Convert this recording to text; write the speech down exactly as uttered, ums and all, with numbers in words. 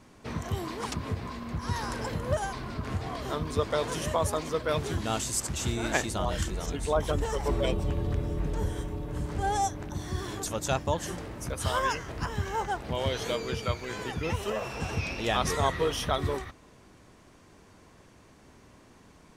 I'm desaperto, je passe en desaperto. No, she's she she's on it. She's on it. C'est clair qu'elle ne peut pas perdu. Tu vas-tu à la porte? Ça sent rien. Ouais ouais, je la vois, je la vois. T'es good, toi? Yeah. Elle se rend pas jusqu'à nous autres.